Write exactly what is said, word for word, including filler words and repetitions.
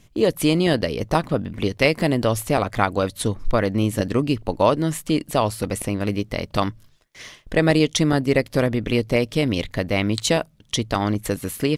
i ocijenio da je takva biblioteka nedostajala Kragujevcu, pored niza drugih pogodnosti za osobe sa invaliditetom. Prema riječima direktora biblioteke Mirka Demića, čitaonica za slijepe